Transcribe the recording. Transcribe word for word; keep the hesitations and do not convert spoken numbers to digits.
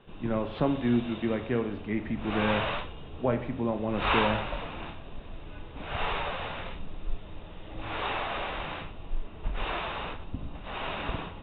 You know, some dudes would be like, yo, there's gay people there. White people don't want us there.